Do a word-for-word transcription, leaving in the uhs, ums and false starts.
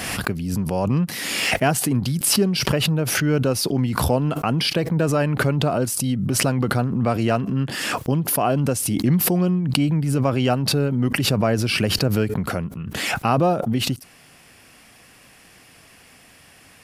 nachgewiesen worden. Erste Indizien sprechen dafür, dass Omikron ansteckender sein könnte als die bislang bekannten Varianten und vor allem, dass die Impfungen gegen diese Variante möglicherweise schlechter wirken könnten. Aber wichtig